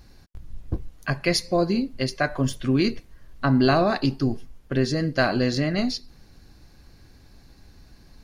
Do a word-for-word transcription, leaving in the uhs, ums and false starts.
Aquest podi està construït amb lava i tuf, presenta lesenes